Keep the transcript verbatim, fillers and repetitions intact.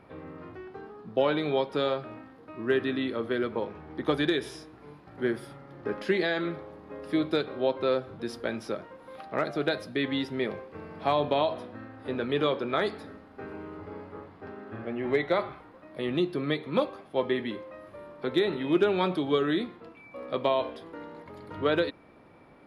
boiling water readily available, because it is, with the three M filtered water dispenser. Alright, so that's baby's meal. How about in the middle of the night, when you wake up and you need to make milk for baby? Again, you wouldn't want to worry about whether